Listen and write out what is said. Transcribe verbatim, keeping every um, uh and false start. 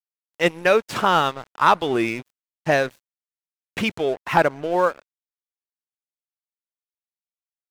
in no time, I believe, have people had a more